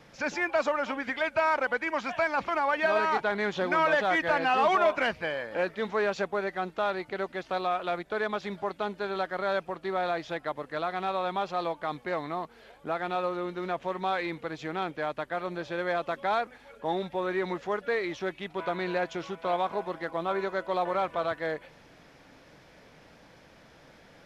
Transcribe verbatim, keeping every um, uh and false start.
Se sienta sobre su bicicleta, repetimos, está en la zona vallada. No le quitan ni un segundo. No le o sea, quitan nada, uno trece. El triunfo ya se puede cantar y creo que esta es la, la victoria más importante de la carrera deportiva de la ISECA, porque la ha ganado además a lo campeón, ¿no? La ha ganado de, de una forma impresionante, atacar donde se debe atacar, con un poderío muy fuerte, y su equipo también le ha hecho su trabajo, porque cuando ha habido que colaborar para que